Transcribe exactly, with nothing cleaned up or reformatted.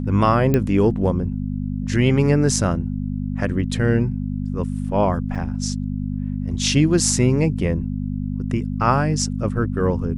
The mind of the old woman, dreaming in the sun, had returned to the far past, and she was seeing again with the eyes of her girlhood